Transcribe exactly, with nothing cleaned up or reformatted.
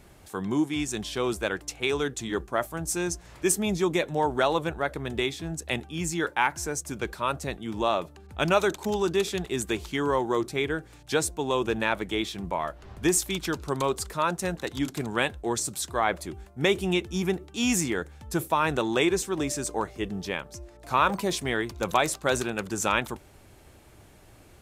For movies and shows that are tailored to your preferences, this means you'll get more relevant recommendations and easier access to the content you love. Another cool addition is the Hero Rotator, just below the navigation bar. This feature promotes content that you can rent or subscribe to, making it even easier to find the latest releases or hidden gems. Kaim Kashmiri, the Vice President of Design for